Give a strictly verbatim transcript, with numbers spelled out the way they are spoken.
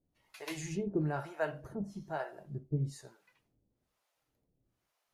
Elle est jugée comme la rivale principale de Payson.